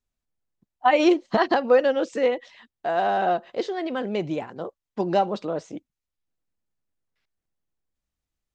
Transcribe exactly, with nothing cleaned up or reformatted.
Ay, bueno, no sé. Ah, es un animal mediano, pongámoslo así.